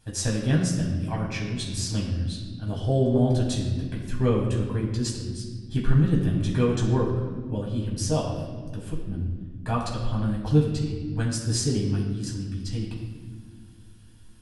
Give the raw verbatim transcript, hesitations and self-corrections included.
had set against them the archers and slingers, and the whole multitude that could throw to a great distance, he permitted them to go to work, while he himself, the footman, got upon an acclivity whence the city might easily be taken.